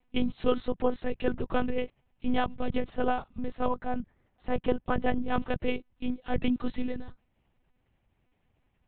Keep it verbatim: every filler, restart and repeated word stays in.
ᱤᱧ ᱥᱩᱨ ᱥᱩᱯᱩᱨ ᱥᱟᱭᱠᱮᱞ ᱫᱚᱠᱟᱱ ᱨᱮ ᱤᱧᱟᱹᱜ ᱵᱟᱡᱮᱴ ᱥᱟᱞᱟᱜ ᱢᱮᱥᱟᱣᱟᱠᱟᱱ ᱥᱟᱭᱠᱮᱞ ᱯᱟᱸᱡᱟ ᱧᱟᱢ ᱠᱟᱛᱮ ᱤᱧ ᱟᱹᱰᱤᱧ ᱠᱩᱥᱤ ᱞᱮᱱᱟ᱾